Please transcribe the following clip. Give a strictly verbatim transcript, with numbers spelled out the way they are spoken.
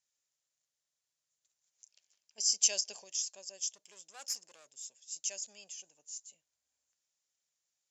А сейчас ты хочешь сказать что плюс двадцать градусов сейчас меньше двадцати